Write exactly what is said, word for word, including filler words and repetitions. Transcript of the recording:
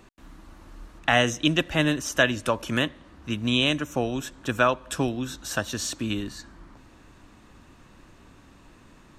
As independent studies document, the Neanderthals developed tools such as spears.